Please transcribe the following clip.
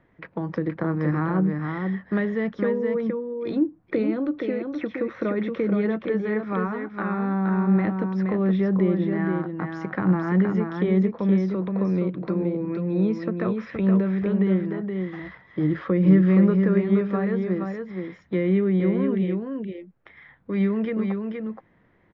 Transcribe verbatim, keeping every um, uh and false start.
que ponto ele estava errado, errado, mas é que, mas eu, é que eu entendo que, que, que o que o Freud que queria era preservar, preservar a metapsicologia dele, né, dele, né, a psicanálise, a psicanálise que ele começou do, come, do, do início até o fim da vida dele, né? dele, né? Ele foi revendo ele foi a teoria várias, várias vezes. vezes. E aí o Jung, o Jung, o Jung no, o Jung no